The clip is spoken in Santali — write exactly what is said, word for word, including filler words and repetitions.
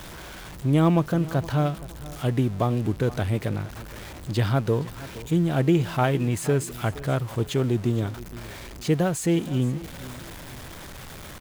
ᱧᱟᱢ ᱟᱠᱟᱱ ᱠᱟᱛᱷᱟ ᱟᱹᱰᱤ ᱵᱟᱝ ᱵᱩᱴᱟᱹ ᱛᱟᱦᱮᱸ ᱠᱟᱱᱟ, ᱡᱟᱦᱟᱸ ᱫᱚ ᱤᱧ ᱟᱹᱰᱤ ᱦᱟᱭ ᱱᱤᱥᱥᱟᱹᱥ ᱟᱴᱠᱟᱨ ᱦᱚᱪᱚ ᱞᱤᱫᱤᱧᱟ ᱪᱮᱫᱟᱜ ᱥᱮ ᱤᱧ